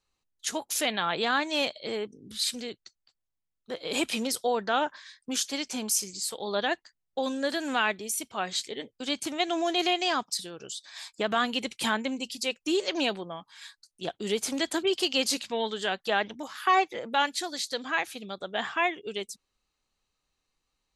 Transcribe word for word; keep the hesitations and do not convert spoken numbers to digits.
Çok fena. Yani e, şimdi e, hepimiz orada müşteri temsilcisi olarak onların verdiği siparişlerin üretim ve numunelerini yaptırıyoruz. Ya ben gidip kendim dikecek değilim ya bunu. Ya üretimde tabii ki gecikme olacak. Yani bu her ben çalıştığım her firmada ve her üretim